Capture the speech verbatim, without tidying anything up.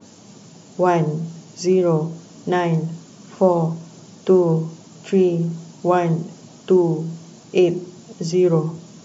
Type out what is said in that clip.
one zero nine four two three one two eight zero.